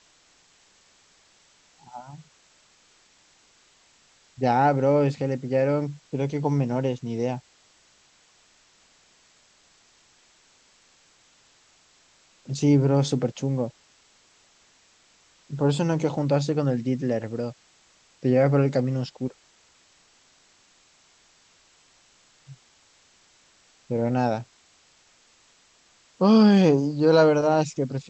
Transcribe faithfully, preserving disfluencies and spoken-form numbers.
Ah, ya, bro, es que le pillaron, creo que con menores, ni idea. Sí, bro, súper chungo. Por eso no hay que juntarse con el Diddler, bro. Te lleva por el camino oscuro. Pero nada. Uy, yo la verdad es que prefiero